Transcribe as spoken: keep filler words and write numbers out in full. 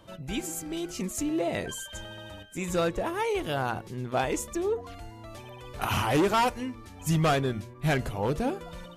Dieses Mädchen Celeste. Sie sollte heiraten, weißt du? Heiraten? Sie meinen Herrn Kauter?